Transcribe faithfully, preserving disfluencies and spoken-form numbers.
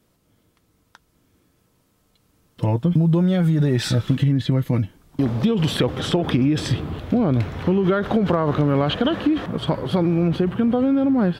Solta. Mudou minha vida isso. É assim que reinicia o iPhone. Meu Deus do céu, que sol que é esse? Mano, o lugar que comprava câmera elástica era aqui. Eu só, só não sei porque não tá vendendo mais.